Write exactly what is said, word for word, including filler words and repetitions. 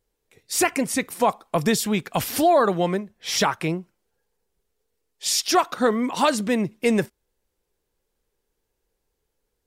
Second sick fuck of this week, a Florida woman, shocking, struck her husband in the